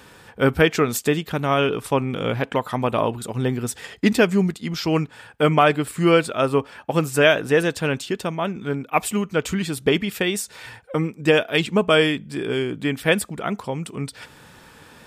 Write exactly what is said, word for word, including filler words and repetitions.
äh, Patreon- und Steady-Kanal von äh, Headlock haben wir da übrigens auch ein längeres Interview mit ihm schon äh, mal geführt. Also auch ein sehr, sehr, sehr talentierter Mann, ein absolut natürliches Babyface, ähm, der eigentlich immer bei äh, den Fans gut ankommt und